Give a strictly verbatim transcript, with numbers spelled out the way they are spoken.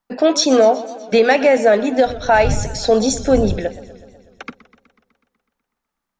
continent, des magasins Leader Price sont disponibles.